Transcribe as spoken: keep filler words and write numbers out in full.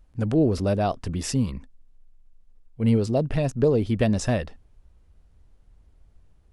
The bull was led out to be seen. When he was led past Billy, he bent his head.